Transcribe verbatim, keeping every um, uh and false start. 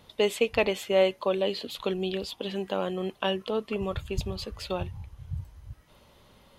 Especie que carecía de cola y sus colmillos presentaban un alto dimorfismo sexual.